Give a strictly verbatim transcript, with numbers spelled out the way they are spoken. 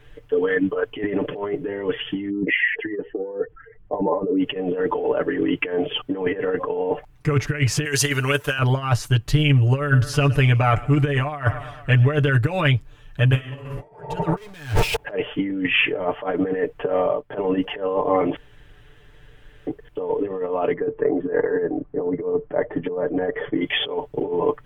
to win, but getting a point there was huge. Three to four um, on the weekends, our goal every weekend. So, you know, we hit our goal. Coach Greg Sears, even with that loss, the team learned something about who they are and where they're going, and they look forward to the rematch. Had a huge uh, five-minute uh, penalty kill on. So there were a lot of good things there, and you know we go back to Gillette next week, so we'll